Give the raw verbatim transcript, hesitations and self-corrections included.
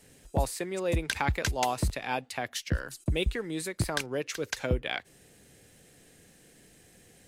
while simulating packet loss to add texture. Make your music sound rich with codec.